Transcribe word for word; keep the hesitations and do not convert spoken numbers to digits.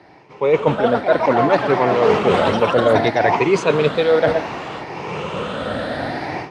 puede complementar con lo nuestro, con lo, con lo que caracteriza al Ministerio de Obras.